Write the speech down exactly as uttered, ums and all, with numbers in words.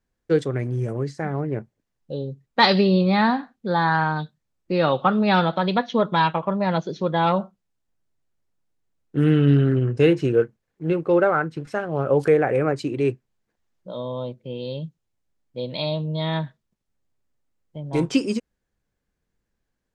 chơi trò này nhiều hay sao ấy nhỉ? Ừ. Tại vì nhá là kiểu con mèo nó toàn đi bắt chuột mà còn con mèo nào sợ chuột đâu. Ừm, thế thì chỉ có những câu đáp án chính xác rồi. Ok, lại đến mà chị đi. Rồi thế đến em nha, xem Đến nào. chị chứ.